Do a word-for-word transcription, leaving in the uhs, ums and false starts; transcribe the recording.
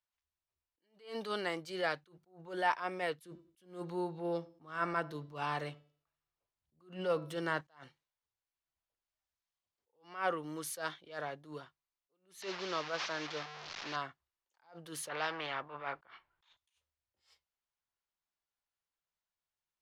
Ndị ndu Naịjirịa tupu Bola Ahmed Tinubu bụ Muhammadu Buhari, Goodluck Jonathan, Umaru Musa Yar'Adua, Olusegun Obasanjo na Abdulsalami Abubakar.